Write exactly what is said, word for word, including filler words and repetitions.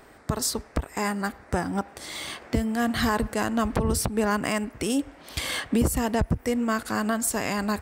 super super enak banget. Dengan harga enam puluh sembilan N T bisa dapetin makanan seenak